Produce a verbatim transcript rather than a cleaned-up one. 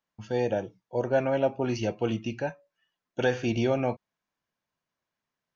Federal, órgano de la policía política, prefirió no contestar.